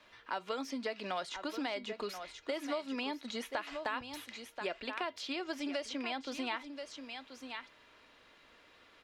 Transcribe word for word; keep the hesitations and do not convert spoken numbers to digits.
avanço em diagnósticos avanço médicos, diagnósticos desenvolvimento, médicos de startups, desenvolvimento de startups e aplicativos e investimentos em arte.